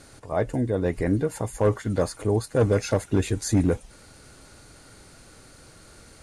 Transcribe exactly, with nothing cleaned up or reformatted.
Verbreitung der Legende verfolgte das Kloster wirtschaftliche Ziele.